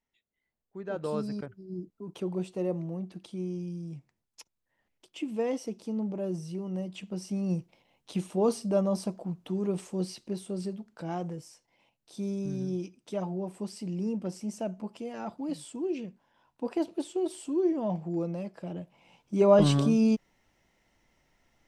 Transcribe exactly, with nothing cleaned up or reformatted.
O Cuidadosa, que, cara. o que eu gostaria muito que, que tivesse aqui no Brasil, né? Tipo assim, que fosse da nossa cultura, fosse pessoas educadas, Uhum. que, que a rua fosse limpa, assim, sabe? Porque a rua é suja. Porque as pessoas sujam a rua, né, cara? E eu acho Uhum. que